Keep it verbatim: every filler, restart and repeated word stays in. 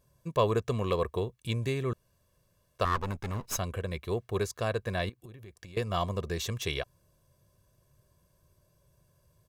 പൗരത്വമുള്ളവർക്കോ ഇന്ത്യയിലുള്ള സ്ഥാപനത്തിനോ സംഘടനയ്ക്കോ പുരസ്കാരത്തിനായി ഒരു വ്യക്തിയെ നാമനിർദ്ദേശം ചെയ്യാം.